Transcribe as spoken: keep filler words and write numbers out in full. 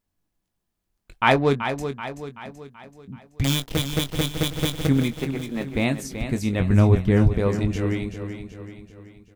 I would, I would, I would, I would, I would, I would be too many tickets in advance because you never know with Gareth Bale's injury.